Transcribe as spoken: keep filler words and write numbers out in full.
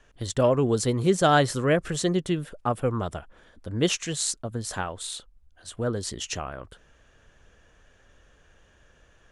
His daughter was in his eyes the representative of her mother, the mistress of his house, as well as his child.